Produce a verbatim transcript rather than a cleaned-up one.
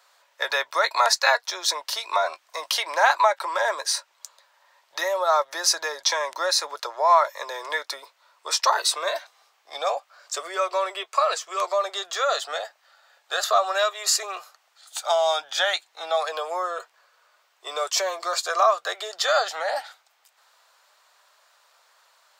If they break my statutes and keep my and keep not my commandments, then will I visit their transgressor with the rod and their iniquity with stripes, man. You know? So we are going to get punished. We are going to get judged, man. That's why whenever you see uh, Jake, you know, in the word, you know, transgress their law, they get judged, man.